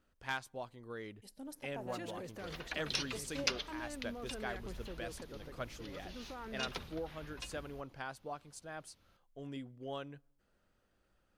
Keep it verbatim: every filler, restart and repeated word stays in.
pass blocking grade, and run blocking grade. Every single aspect, this guy was the best in the country at. And on four hundred seventy-one pass blocking snaps, only one